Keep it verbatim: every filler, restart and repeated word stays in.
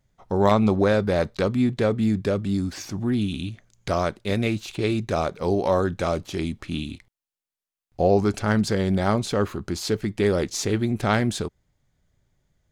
or on the web at w w w dot three dot n h k dot o r dot j p. All the times I announce are for Pacific Daylight Saving Time, so